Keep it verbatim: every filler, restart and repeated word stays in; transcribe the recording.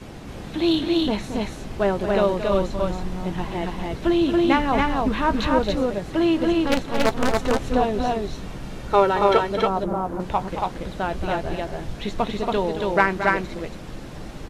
Flee, flee, yes, yes, wailed a girl's voice in her head. Flee, flee, now, now, you have two of us. Flee, flee, this place still flows. Coraline, Coraline dropped the marble and pocket, pocket beside the other. She spotted the door, ran, ran to it.